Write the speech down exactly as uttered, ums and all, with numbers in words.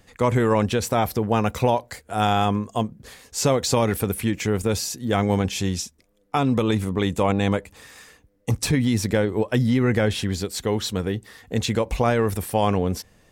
got her on just after one o'clock. Um, I'm so excited for the future of this young woman. She's unbelievably dynamic. And two years ago, or a year ago, she was at school, Smithy, and she got player of the final. And